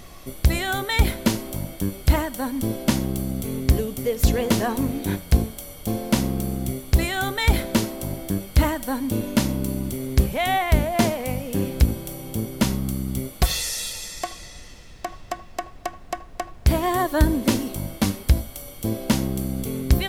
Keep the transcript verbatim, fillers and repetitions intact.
Feel me, heaven, loop this rhythm. Feel me, heaven, hey. Heavenly.